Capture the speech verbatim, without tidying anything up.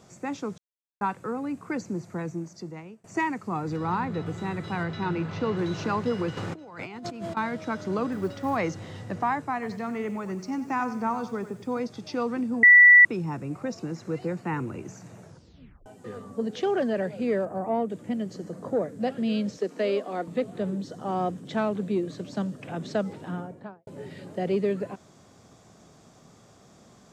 Special got early Christmas presents today. Santa Claus arrived at the Santa Clara County Children's Shelter with four antique fire trucks loaded with toys. The firefighters donated more than ten thousand dollars worth of toys to children who will be having Christmas with their families. Well, the children that are here are all dependents of the court. That means that they are victims of child abuse of some, of some uh, type, that either... The,